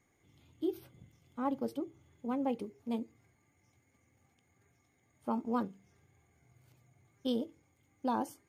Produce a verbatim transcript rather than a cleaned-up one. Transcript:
If r equals to one by two, then from one a plus